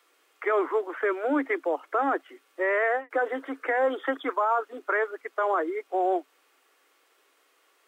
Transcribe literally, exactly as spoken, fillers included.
que eu julgo ser muito importante, é que a gente quer incentivar as empresas que estão aí com